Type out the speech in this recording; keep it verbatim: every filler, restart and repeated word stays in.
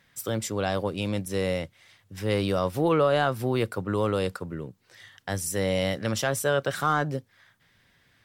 סטרים שאולי רואים את זה ויואבו או לא יאהבו, יקבלו או לא יקבלו. אז למשל סרט אחד,